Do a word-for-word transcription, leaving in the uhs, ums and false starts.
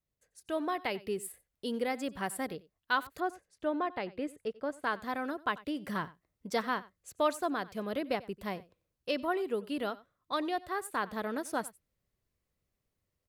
ଷ୍ଟୋମାଟାଇଟିସ୍ ଇଂରାଜୀ ଭାଷାରେ ଆଫଥସ ଷ୍ଟୋମାଟାଇଟିସ୍ ଏକ ସାଧାରଣ ପାଟି ଘା, ଯାହା ସ୍ପର୍ଶ ମାଧ୍ୟମରେ ବ୍ୟାପିଥାଏ । ଏଭଳି ରୋଗୀର ଅନ୍ୟଥା ସାଧାରଣ ସ୍ୱାସ୍ଥ୍ୟ